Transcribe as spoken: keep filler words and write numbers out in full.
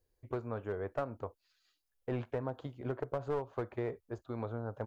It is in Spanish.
y pues no llueve tanto. El tema aquí, lo que pasó fue que estuvimos en una